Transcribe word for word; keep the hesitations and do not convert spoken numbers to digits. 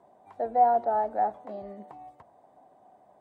The vowel digraph in